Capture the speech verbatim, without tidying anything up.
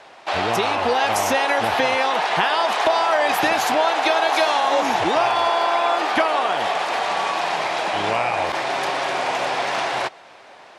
Wow. Deep left center field. How far is this one going to go? Long gone. Wow.